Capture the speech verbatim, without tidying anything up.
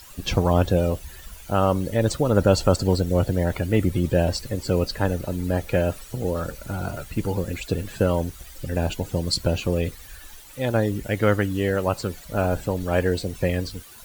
Toronto. Um, and it's one of the best festivals in North America, maybe the best, and so it's kind of a mecca for uh, people who are interested in film, international film especially. And I, I go every year. Lots of uh, film writers and fans